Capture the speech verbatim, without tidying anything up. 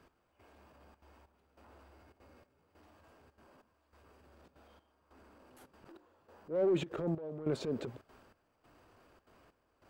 Why was your combine winner sent to